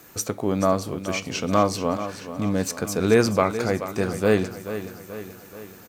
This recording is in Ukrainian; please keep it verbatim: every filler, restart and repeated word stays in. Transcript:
З такою назвою, точніше, назва німецька – це Lesbarkeit der Welt.